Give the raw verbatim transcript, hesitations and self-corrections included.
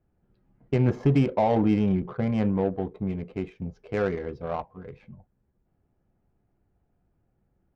In the city, all leading Ukrainian mobile communications carriers are operational.